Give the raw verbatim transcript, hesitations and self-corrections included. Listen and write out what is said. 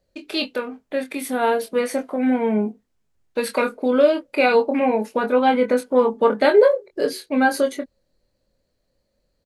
chiquito, entonces quizás voy a hacer como, pues calculo que hago como cuatro galletas por, por tanda, entonces unas ocho.